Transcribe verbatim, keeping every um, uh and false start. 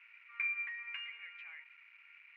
Singer chart.